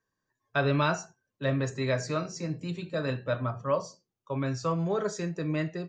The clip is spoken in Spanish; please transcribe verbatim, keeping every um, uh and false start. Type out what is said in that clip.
Además, la investigación científica del permafrost comenzó muy recientemente